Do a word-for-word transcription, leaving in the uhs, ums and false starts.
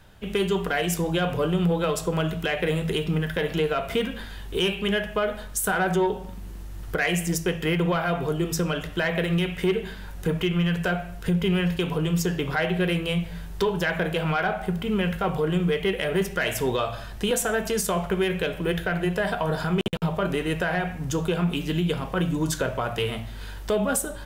पे जो प्राइस हो गया, वॉल्यूम हो गया, उसको मल्टीप्लाई करेंगे तो एक मिनट का निकलेगा। फिर एक मिनट पर सारा जो प्राइस जिस पे ट्रेड हुआ है वॉल्यूम से मल्टीप्लाई करेंगे, फिर पंद्रह मिनट तक पंद्रह मिनट के वॉल्यूम से डिवाइड करेंगे, तो जा करके हमारा पंद्रह मिनट का वॉल्यूम वेटेड एवरेज प्राइस होगा। तो यह सारा चीज़ सॉफ्टवेयर कैलकुलेट कर देता है और हमें यहाँ पर दे देता है, जो कि हम इजीली यहाँ पर यूज कर पाते हैं। तो बस